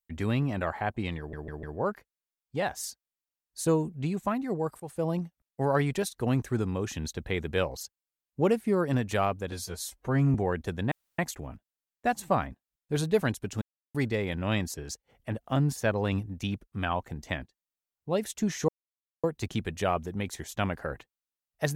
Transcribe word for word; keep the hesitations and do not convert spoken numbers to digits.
doing and are happy in your, your, your work? Yes. So, do you find your work fulfilling? Or are you just going through the motions to pay the bills? What if you're in a job that is a springboard to the ne- next one? That's fine. There's a difference between everyday annoyances and unsettling, deep malcontent. Life's too short to keep a job that makes your stomach hurt. As